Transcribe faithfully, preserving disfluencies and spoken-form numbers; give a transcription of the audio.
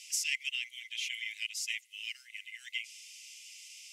In this segment, I'm going to show you how to save water and irrigate.